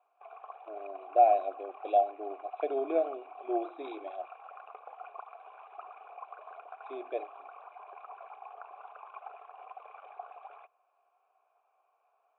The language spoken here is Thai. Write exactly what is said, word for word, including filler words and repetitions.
ได้ครับเดี๋ยวไปลองดูครับเคยดูเรื่องลูซี่ไหมครับที่เป็น